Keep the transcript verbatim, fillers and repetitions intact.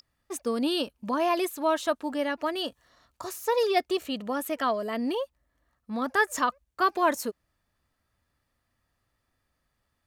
S Dhoni बयालिस वर्ष पुगेर पनि कसरी यति फिट बसेका होलान् नि? म त छक्क पर्छु।